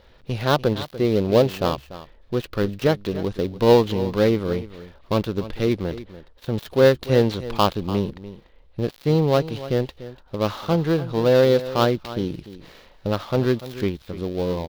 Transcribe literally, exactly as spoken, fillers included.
He happened to see in one shop, which projected with a bulging bravery onto the pavement, some square tins of potted meat, and it seemed like a hint of a hundred hilarious high teas and a hundred streets of the world.